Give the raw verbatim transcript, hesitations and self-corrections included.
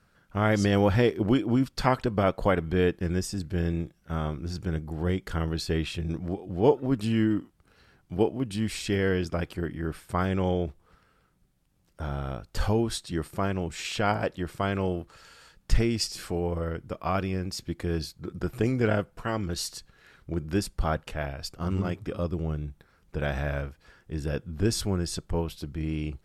All right, man. Well, hey, we, we've talked about quite a bit, and this has been um, this has been a great conversation. W- what would you what would you share as like your your final uh, toast, your final shot, your final taste for the audience? Because th- the thing that I've promised with this podcast, unlike mm-hmm. the other one that I have, is that this one is supposed to be